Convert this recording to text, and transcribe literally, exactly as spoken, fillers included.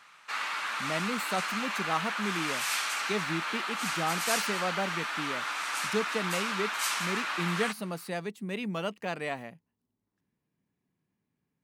ਮੈਨੂੰ ਸੱਚਮੁੱਚ ਰਾਹਤ ਮਿਲੀ ਹੈ ਕਿ ਵੀ ਪੀ ਇੱਕ ਜਾਣਕਾਰ ਸੇਵਾਦਾਰ ਵਿਅਕਤੀ ਹੈ ਜੋ ਚੇਨਈ ਵਿੱਚ ਮੇਰੀ ਇੰਜਣ ਸਮੱਸਿਆ ਵਿੱਚ ਮੇਰੀ ਮਦਦ ਕਰ ਰਿਹਾ ਹੈ।